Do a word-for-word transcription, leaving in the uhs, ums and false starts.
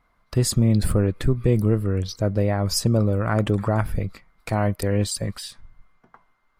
This means for the two big rivers that they have similar hydrographic characteristics.